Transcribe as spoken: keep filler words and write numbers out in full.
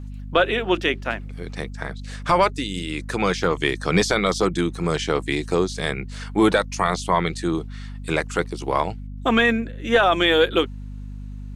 But it will take time. It will take time. How about the commercial vehicle? Nissan also do commercial vehicles, and will that transform into electric as well? I mean, yeah, I mean, look,